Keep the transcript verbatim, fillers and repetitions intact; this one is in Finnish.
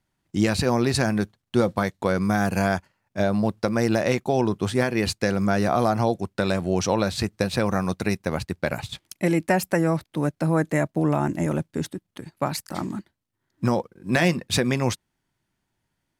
ja se on lisännyt työpaikkojen määrää, mutta meillä ei koulutusjärjestelmää ja alan houkuttelevuus ole sitten seurannut riittävästi perässä. Eli tästä johtuu, että hoitajapulaan ei ole pystytty vastaamaan? No näin se minusta